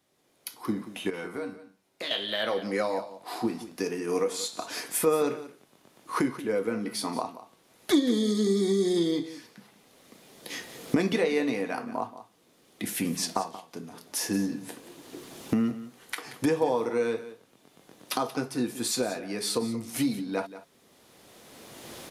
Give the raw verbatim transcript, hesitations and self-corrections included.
sjuklövern. Eller om jag skiter i att rösta. För sjuklövern liksom va. Men grejen är den va. Det finns alternativ. Mm. Vi har eh, alternativ för Sverige som vill